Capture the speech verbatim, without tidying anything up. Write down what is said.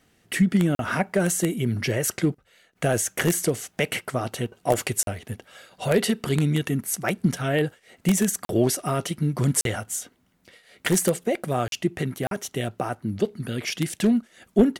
Tübinger Hackgasse im Jazzclub das Christoph Beck Quartett aufgezeichnet. Heute bringen wir den zweiten Teil dieses großartigen Konzerts. Christoph Beck war Stipendiat der Baden-Württemberg Stiftung und